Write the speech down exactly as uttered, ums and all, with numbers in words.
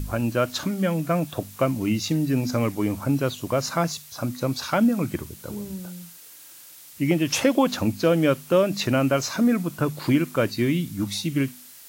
환자 천 명당 독감 의심 증상을 보인 환자 수가 사십삼 점 사 명을 기록했다고 합니다. 음. 이게 이제 최고 정점이었던 지난달 삼 일부터 구 일까지의 육십 일